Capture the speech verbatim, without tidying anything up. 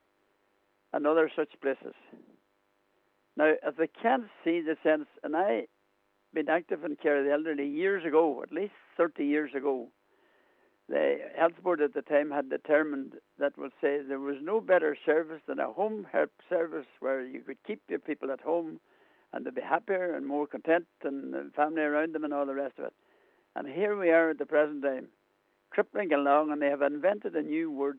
and other such places. Now, if they can't see the sense, and I've been active in care of the elderly years ago, at least thirty years ago, the health board at the time had determined that would say there was no better service than a home help service where you could keep your people at home and they'd be happier and more content and the family around them and all the rest of it. And here we are at the present time, crippling along, and they have invented a new word,